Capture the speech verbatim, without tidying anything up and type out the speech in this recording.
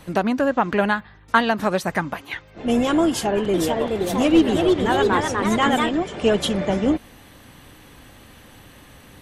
El Ayuntamiento de Pamplona han lanzado esta campaña. Me llamo Isabel de Diego y he vivido nada más, nada menos que ochenta y uno